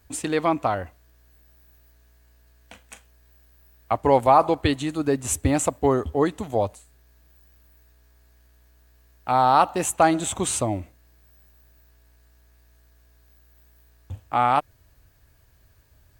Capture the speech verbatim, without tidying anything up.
se levantar. Aprovado o pedido de dispensa por oito votos. A ata está em discussão. A ata